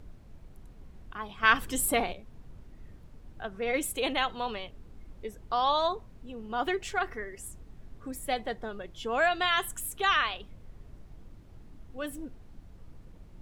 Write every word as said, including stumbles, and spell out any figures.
I have to say, a very standout moment is all you mother truckers who said that the Majora Mask Sky was